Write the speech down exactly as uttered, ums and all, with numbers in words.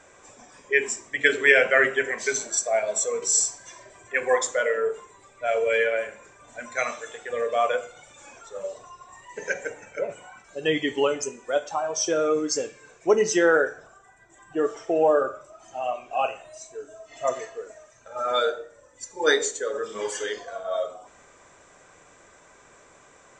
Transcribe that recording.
it's because we have very different business styles, so it's it works better that way. I, I'm kind of particular about it. So. Yeah. I know you do balloons and reptile shows. And what is your your core um, audience, your target group? Uh, school-age children mostly. Uh,